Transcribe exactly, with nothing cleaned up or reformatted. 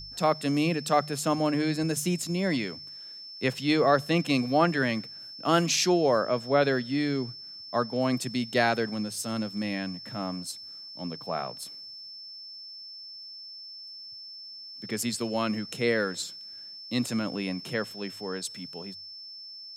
talk to me, to talk to someone who's in the seats near you. If you are thinking, wondering, unsure of whether you are going to be gathered when the Son of Man comes on the clouds. Because he's the one who cares intimately and carefully for his people. He's